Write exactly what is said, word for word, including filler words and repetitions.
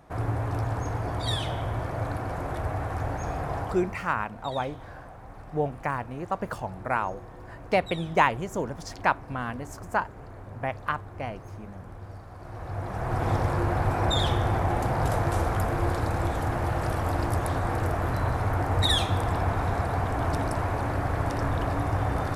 พื้นฐานเอาไว้วงการนี้ต้องเป็นของเราแกเป็นใหญ่ที่สุดแล้วกลับมาเนี่ยจะแบ็กอัพแกอีกทีนึง